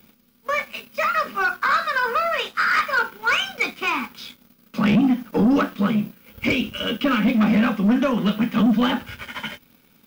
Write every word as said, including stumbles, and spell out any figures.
But, Jennifer, I'm in a hurry. I got a plane to catch. Plane? Oh, what plane? Hey, uh, can I hang my head out the window and let my tongue flap?